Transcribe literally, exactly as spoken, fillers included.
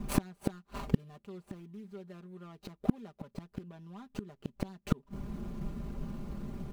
sasa linatoa usaidizi wa dharura wa chakula kwa takriban watu laki tatu.